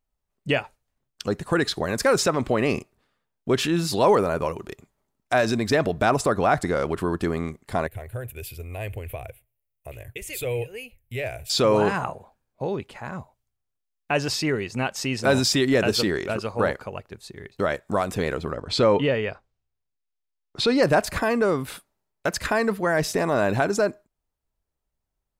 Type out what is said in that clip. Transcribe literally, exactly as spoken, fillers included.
Yeah. Like the critic score. And it's got a seven point eight, which is lower than I thought it would be. As an example, Battlestar Galactica, which we were doing kind of concurrent to this, is a nine point five on there. Is it so, really? Yeah. So wow. Holy cow. As a series, not seasonal. As a series, yeah, the a, series. As a whole right. collective series. Right. Rotten Tomatoes or whatever. So yeah, yeah. So yeah, that's kind of that's kind of where I stand on that. How does that